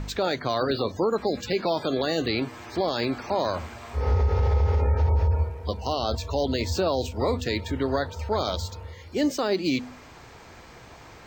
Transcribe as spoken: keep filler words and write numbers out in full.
Skycar is a vertical takeoff and landing flying car. The pods, called nacelles, rotate to direct thrust. Inside each